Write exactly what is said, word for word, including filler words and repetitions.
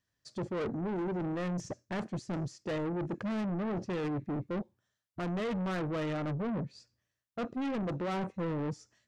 to Fort Meade, and then, after some stay with the kind military people, I made my way on a horse. Up here in the Black Hills,